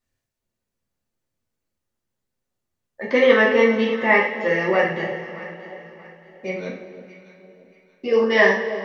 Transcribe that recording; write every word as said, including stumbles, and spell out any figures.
مكان يا مكان دي بتاعت وردة. يعني في أغنية